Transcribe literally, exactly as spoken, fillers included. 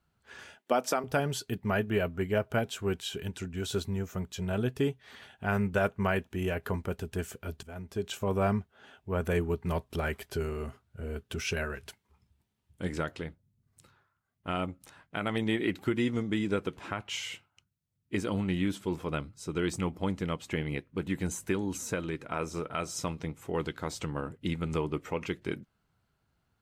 But sometimes it might be a bigger patch which introduces new functionality, and that might be a competitive advantage for them where they would not like to uh, to share it. Exactly. Um, and I mean, it, it could even be that the patch is only useful for them, so there is no point in upstreaming it, but you can still sell it as as something for the customer, even though the project did.